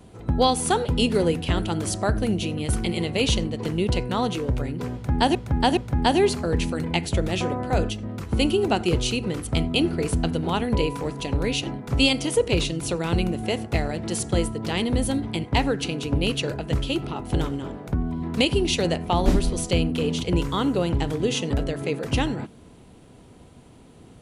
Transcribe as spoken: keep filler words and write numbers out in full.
While some eagerly count on the sparkling genius and innovation that the new technology will bring, other, other, others urge for an extra measured approach, thinking about the achievements and increase of the modern-day fourth generation. The anticipation surrounding the fifth era displays the dynamism and ever-changing nature of the K-pop phenomenon, making sure that followers will stay engaged in the ongoing evolution of their favorite genre.